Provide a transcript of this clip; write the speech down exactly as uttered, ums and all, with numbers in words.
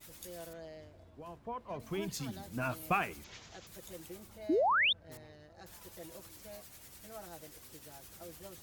One part of twenty na five. أكفة البنت أكفة الأخت من وراء هذا الابتزاز أو زوجة